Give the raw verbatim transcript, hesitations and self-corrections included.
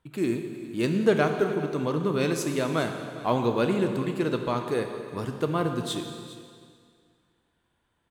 க்கு எந்த டாக்டர் கொடுத்த மருந்தும் வேலை செய்யாம அவங்க வலியில துடிக்கிறத பார்க்க வருத்தமா இருந்துச்சு.